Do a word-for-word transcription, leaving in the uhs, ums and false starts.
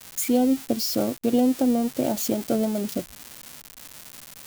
García dispersó violentamente a cientos de manifestantes.